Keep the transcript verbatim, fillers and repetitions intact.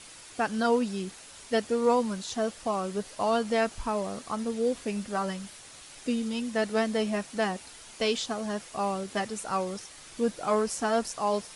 But know ye that the Romans shall fall with all their power on the Wolfing dwellings, deeming that when they have that, they shall have all that is ours, with ourselves also.